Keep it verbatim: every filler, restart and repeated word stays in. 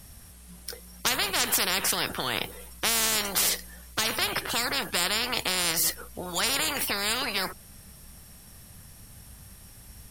I think that's an excellent point. And I think part of betting is wading through your